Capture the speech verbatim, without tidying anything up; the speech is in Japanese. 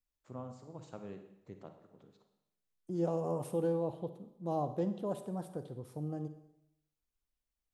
フランス語が喋れてたってことですか？いやー、それはほと、まあ、勉強はしてましたけど、そんなに